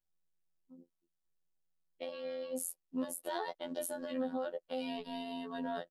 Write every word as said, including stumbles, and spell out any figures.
Eh, me está empezando a ir mejor. Eh, bueno,